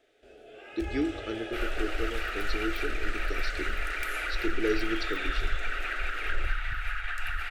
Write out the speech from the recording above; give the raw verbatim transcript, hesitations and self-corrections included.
The Duke undertook a program of conservation in the castle, stabilizing its condition.